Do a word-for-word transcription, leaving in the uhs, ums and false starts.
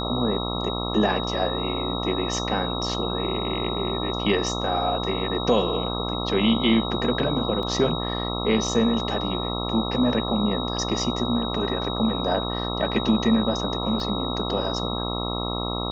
como de, de playa, de, de descanso, de, de fiesta, de, de todo, mejor dicho. Y, y creo que la mejor opción es en el Caribe. ¿Tú qué me recomiendas? ¿Qué sitios me podrías recomendar, ya que tú tienes bastante conocimiento de toda esa zona?